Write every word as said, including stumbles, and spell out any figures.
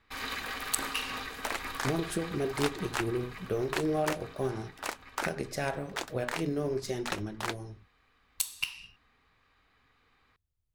Mon cuk madit i kulu dong gingolo okono ka gicato wek ginong cente madwong.